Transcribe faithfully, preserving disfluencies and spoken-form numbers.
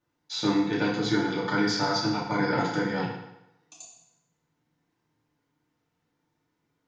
Son dilataciones localizadas en la pared arterial.